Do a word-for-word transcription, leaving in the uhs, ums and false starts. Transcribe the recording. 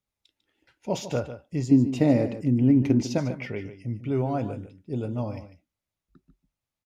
Foster is interred in Lincoln Cemetery in Blue Island, Illinois.